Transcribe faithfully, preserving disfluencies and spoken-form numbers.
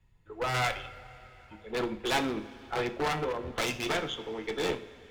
lugar y tener un plan adecuado a un país diverso como el que tenemos.